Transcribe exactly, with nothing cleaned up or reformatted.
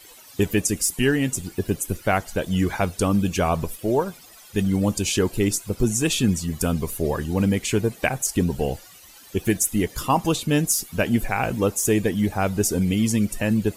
If it's experience, if it's the fact that you have done the job before, then you want to showcase the positions you've done before. You want to make sure that that's skimmable. If it's the accomplishments that you've had, let's say that you have this amazing ten to